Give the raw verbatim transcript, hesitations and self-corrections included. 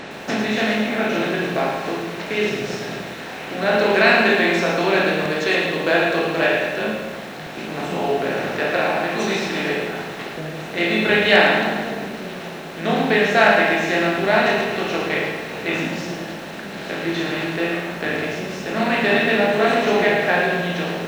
semplicemente in ragione del fatto che esiste. Un altro grande pensatore del Novecento, Bertolt Brecht, in una sua opera teatrale, così scriveva: e vi preghiamo, non pensate che sia naturale tutto ciò che esiste, semplicemente perché esiste. Non ritenete naturale ciò che accade ogni giorno.